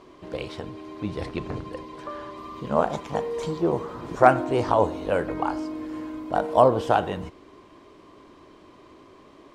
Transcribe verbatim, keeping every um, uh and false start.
patient, we just give them that. You know, I cannot tell you frankly how hard it was, but all of a sudden,